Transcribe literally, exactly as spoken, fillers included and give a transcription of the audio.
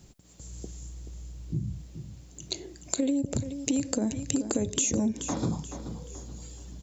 клип пика пикачу